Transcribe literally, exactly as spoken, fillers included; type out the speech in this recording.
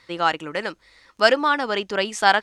அதிகாரிகளுடனும் வருமான வரித்துறை, சரக்கு